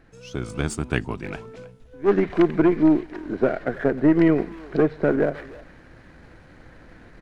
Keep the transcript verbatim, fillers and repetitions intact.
šezdesete godine. Veliku brigu za akademiju predstavlja